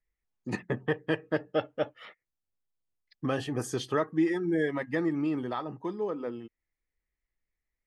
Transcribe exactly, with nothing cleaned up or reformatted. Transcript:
ماشي، بس اشتراك بي ان مجاني لمين؟ للعالم كله ولا لل...